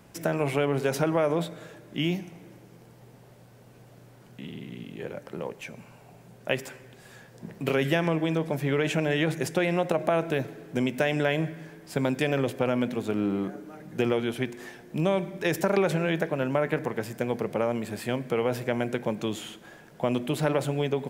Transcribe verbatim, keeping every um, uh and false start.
Están los revers ya salvados y, y era el ocho. Ahí está. Rellamo el window configuration en ellos. Estoy en otra parte de mi timeline. Se mantienen los parámetros del, del audio suite. No está relacionado ahorita con el marker porque así tengo preparada mi sesión, pero básicamente con tus, cuando tú salvas un window